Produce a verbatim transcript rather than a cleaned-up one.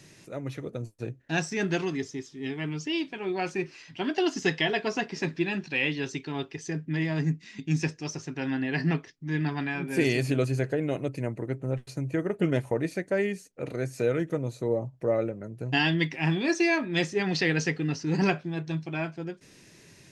Ah, Mushoku Tensei. Ah, sí, de Rudio, sí, sí. Bueno, sí, pero igual sí. Realmente los isekai, la cosa es que se inspiran entre ellos y como que sean medio incestuosas de todas maneras, no de una manera de Sí, sí, decirlo. los Isekai no, no tienen por qué tener sentido. Creo que el mejor Isekai es Re:Zero y Konosuba, probablemente. A mí, a mí me hacía, me hacía mucha gracia Konosuba la primera temporada, pero